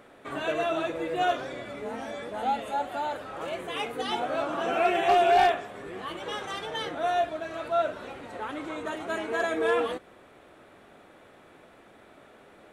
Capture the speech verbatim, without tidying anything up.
रानी जी इधर इधर इधर है मैम।